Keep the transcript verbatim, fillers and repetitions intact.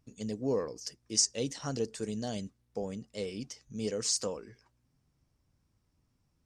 in the world is eight hundred twenty-nine point eight meters tall.